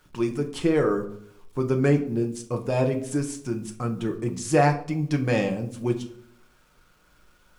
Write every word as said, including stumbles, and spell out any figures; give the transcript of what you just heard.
believe the care for the maintenance of that existence under exacting demands which